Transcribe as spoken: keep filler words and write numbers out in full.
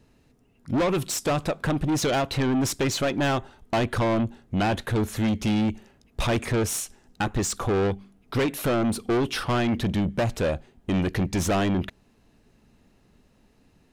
A lot of startup companies are out here in the space right now. Icon, Madco three D, Picus, Apis Core, great firms all trying to do better in the design and